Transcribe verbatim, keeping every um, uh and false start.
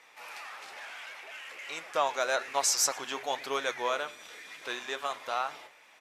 Então, galera, nossa, sacudiu o controle agora, pra ele levantar.